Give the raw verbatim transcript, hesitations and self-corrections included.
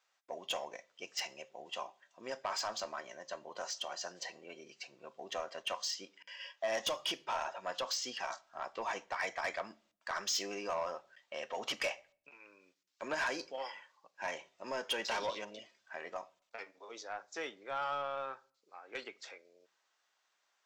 補助嘅疫情嘅補助，咁一百三十萬人咧就冇得再申請呢個疫情嘅補助，就 job seeker 誒 job keeper 同埋 job seeker 啊，都係大大咁減少呢、這個誒補貼嘅。嗯，咁咧喺哇係咁啊，最大鑊樣嘢係你講。係唔好意思啊，即係而家嗱，而家疫情